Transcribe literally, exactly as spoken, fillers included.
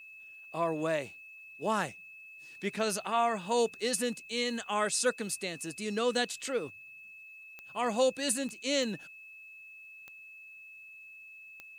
our way. Why? Because our hope isn't in our circumstances. Do you know that's true? Our hope isn't in